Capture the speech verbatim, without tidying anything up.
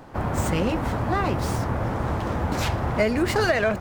Save lives. El uso de los